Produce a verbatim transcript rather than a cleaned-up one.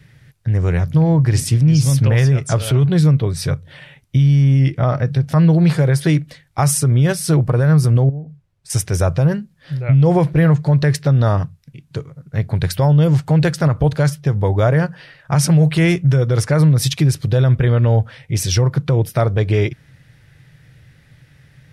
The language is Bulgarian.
невероятно агресивни, извън смели, свят, абсолютно извън този свят. И а, е, това много ми харесва и аз самия се определям за много състезателен, да. но в примерно в контекста на е, контекстуално е, в контекста на подкастите в България, аз съм окей okay да, да разказвам на всички, да споделям примерно и с Жорката от Старт точка би джи